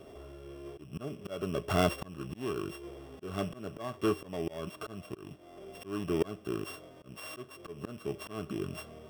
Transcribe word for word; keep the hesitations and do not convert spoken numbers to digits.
Note that in the past hundred years, there have been a doctor from a large country, three directors, and six provincial champions